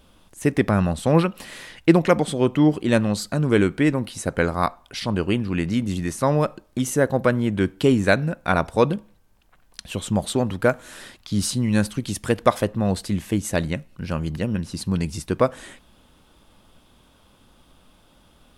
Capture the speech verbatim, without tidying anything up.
C'était pas un mensonge. Et donc là, pour son retour, il annonce un nouvel E P, donc qui s'appellera Chant de ruines, je vous l'ai dit, dix-huit décembre. Il s'est accompagné de Keizan à la prod, sur ce morceau en tout cas, qui signe une instru qui se prête parfaitement au style faysalien, j'ai envie de dire, même si ce mot n'existe pas.